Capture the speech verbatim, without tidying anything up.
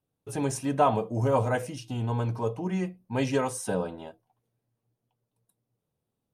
цими слідами у географічній номенклатурі межі розселення.